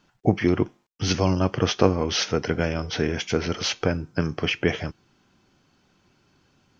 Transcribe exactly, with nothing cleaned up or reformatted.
Upiór zwolna prostował swe drgające jeszcze z rozpędnym pośpiechem